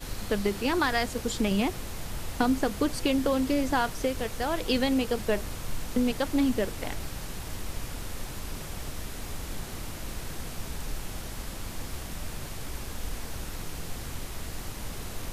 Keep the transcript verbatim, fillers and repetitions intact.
कर देती है, हमारा ऐसा कुछ नहीं है। हम सब कुछ स्किन टोन के हिसाब से करते हैं और इवन मेकअप करते मेकअप नहीं करते हैं।